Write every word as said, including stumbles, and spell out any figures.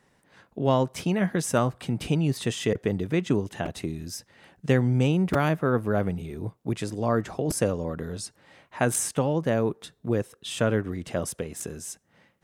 While Tina herself continues to ship individual tattoos, their main driver of revenue, which is large wholesale orders, has stalled out with shuttered retail spaces.